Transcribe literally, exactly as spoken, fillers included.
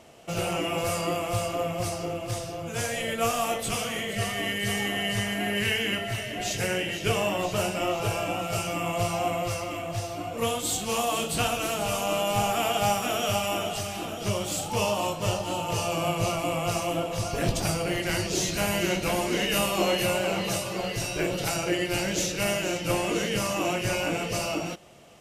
لیلا تویی شیدا منم رسواتر از رسوا منم بهترین عشق دنیای من بهترین عشق دنیای من